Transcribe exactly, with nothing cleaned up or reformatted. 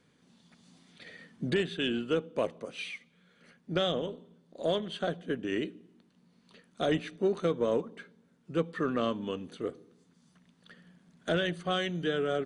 This is the purpose. Now, on Saturday, I spoke about the pranam mantra. And I find there are